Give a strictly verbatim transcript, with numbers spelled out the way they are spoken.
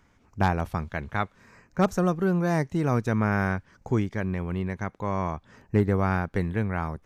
ได้เราฟังกันครับครับสำหรับเรื่องแรกที่เราจะมาคุยกันในวันนี้นะครับก็เรียกได้ว่าเป็นเรื่องราว